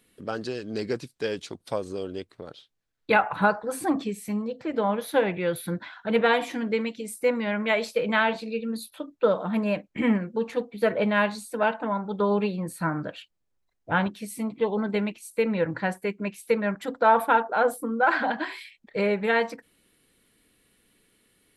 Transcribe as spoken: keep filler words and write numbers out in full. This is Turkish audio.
Bence negatif de çok fazla örnek var. Ya haklısın, kesinlikle doğru söylüyorsun. Hani ben şunu demek istemiyorum ya, işte enerjilerimiz tuttu. Hani bu çok güzel enerjisi var, tamam, bu doğru insandır. Yani kesinlikle onu demek istemiyorum, kastetmek istemiyorum. Çok daha farklı aslında. Ee, birazcık